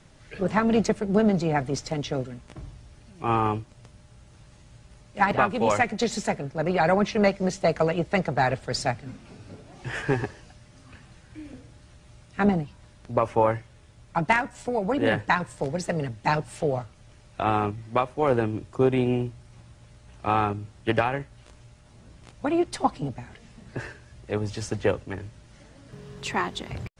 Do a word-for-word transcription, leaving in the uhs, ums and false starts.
With how many different women do you have these ten children? Um, I, I'll give four. you a second, just a second. Let me, I don't want you to make a mistake. I'll let you think about it for a second. How many? About four. About four? What do you yeah. mean about four? What does that mean, about four? Um, about four of them, including um, your daughter. What are you talking about? It was just a joke, man. Tragic.